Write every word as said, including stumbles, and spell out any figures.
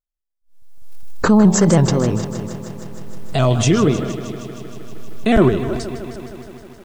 Coincidentally, Algeria, Arid.